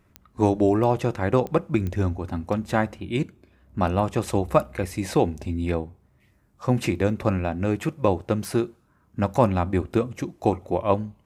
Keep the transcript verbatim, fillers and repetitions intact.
Gấu bố lo cho thái độ bất bình thường của thằng con trai thì ít, mà lo cho số phận cái xí xổm thì nhiều. Không chỉ đơn thuần là nơi trút bầu tâm sự, nó còn là biểu tượng trụ cột của ông,